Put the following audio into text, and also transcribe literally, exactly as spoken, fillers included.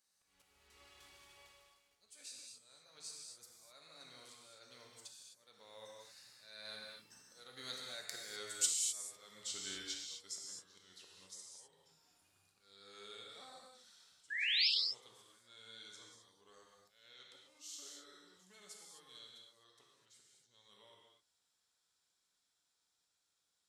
No czuję się dobrze, nawet się trochę wyspałem, mimo że mimo wcześniej pory, bo e, robimy to jak w przyszłym, czyli o tej samej godzinie jutro po nas wstawał. E, a czuję się dobrze, hotel fajny, jedzonko na górę. E, Podróż w miarę spokojnie, trochę byliśmy spóźnione lot.